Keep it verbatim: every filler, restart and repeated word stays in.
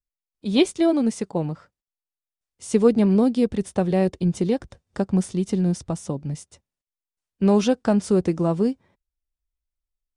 Есть ли он у насекомых? Сегодня многие представляют интеллект как мыслительную способность. Но уже к концу этой главы